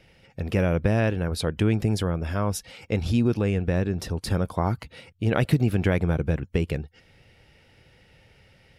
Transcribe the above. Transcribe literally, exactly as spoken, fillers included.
and get out of bed, and I would start doing things around the house, and he would lay in bed until ten o'clock. You know, I couldn't even drag him out of bed with bacon.